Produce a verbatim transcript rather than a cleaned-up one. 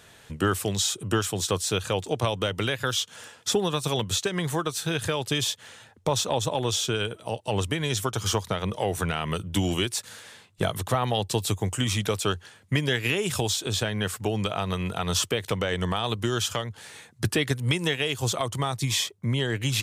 Een beursfonds, beursfonds dat geld ophaalt bij beleggers zonder dat er al een bestemming voor dat geld is. Pas als alles, uh, alles binnen is, wordt er gezocht naar een overnamedoelwit. Ja, we kwamen al tot de conclusie dat er minder regels zijn verbonden aan een, aan een S P A C dan bij een normale beursgang. Betekent minder regels automatisch meer risico?